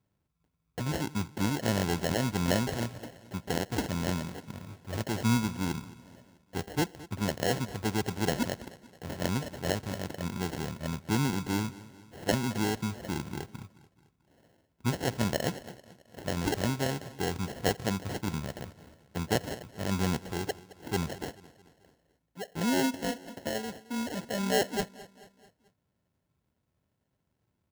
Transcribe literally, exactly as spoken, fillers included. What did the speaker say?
Diese Idee einer der Sendern genannten Entwerfen Phänomen hätte es nie gegeben. Der Typ und die Entwerfen propagierte Brüderheit. Das war nichts weiter als eine Illusion, eine dumme Idee, zwei Idioten für Idioten. Nicht erkennbar ist, dass eine Trennwelt, der es mit Zeitrennen verschrieben hätte. Denn das war ein Limit-Tod für nichts.